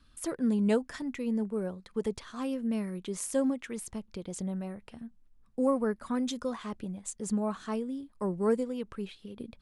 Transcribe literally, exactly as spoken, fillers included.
Certainly no country in the world where the tie of marriage is so much respected as in America, or where conjugal happiness is more highly or worthily appreciated